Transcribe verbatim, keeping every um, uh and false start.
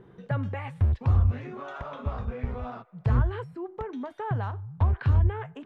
एकदम बेस्ट। दाल सुपर मसाला और खाना